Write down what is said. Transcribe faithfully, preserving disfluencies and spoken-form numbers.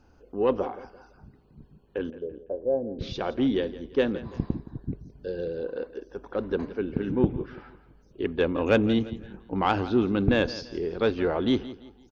وضع الأغاني الشعبية اللي كانت تتقدم في الموقف، يبدأ مغني ومعاه زوج من الناس يرجعوا عليه